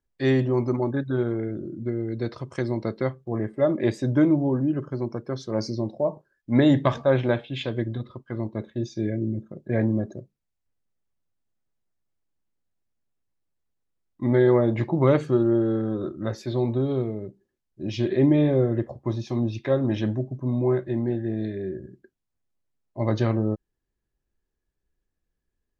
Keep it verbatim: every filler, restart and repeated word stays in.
et ils lui ont demandé de, de- d'être présentateur pour les Flammes. Et c'est de nouveau lui le présentateur sur la saison trois, mais il partage l'affiche avec d'autres présentatrices et animateurs, et animateurs. Mais ouais, du coup, bref, euh, la saison deux, euh, j'ai aimé euh, les propositions musicales, mais j'ai beaucoup moins aimé les, on va dire le,